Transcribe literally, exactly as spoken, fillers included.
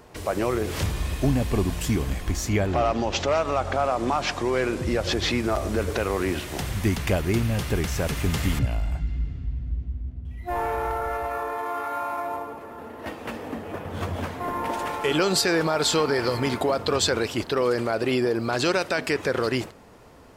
Españoles. Una producción especial para mostrar la cara más cruel y asesina del terrorismo. De Cadena tres Argentina. El once de marzo de dos mil cuatro se registró en Madrid el mayor ataque terrorista